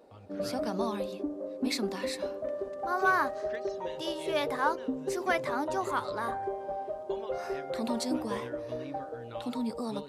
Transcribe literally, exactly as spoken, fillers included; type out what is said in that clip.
小感冒而已，没什么大事。妈妈，低血糖，吃块糖就好了。彤彤真乖。彤彤，你饿了